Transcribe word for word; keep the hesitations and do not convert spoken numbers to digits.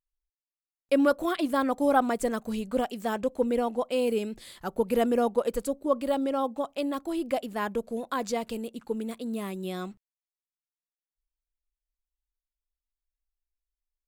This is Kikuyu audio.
imwe kwa ithano kuhura maita na kuhingura ithanduku mirongo iri kuongerera mirongo itatu kuongerera mirongo ina kuhinga ithanduku anja yake ni ikumi na inyanya.